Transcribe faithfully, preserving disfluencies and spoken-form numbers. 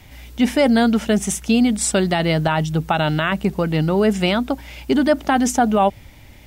de Fernando Francischini, de Solidariedade do Paraná, que coordenou o evento, e do deputado estadual